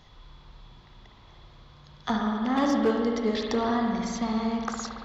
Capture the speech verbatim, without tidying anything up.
А у нас будет виртуальный секс.